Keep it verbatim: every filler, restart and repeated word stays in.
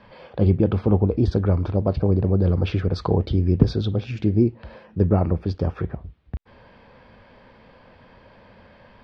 lakini pia tufollow kule Instagram tunapatikana kwa jina moja la Mashisho underscore T V. This is Mashisho T V, the brand of East Africa.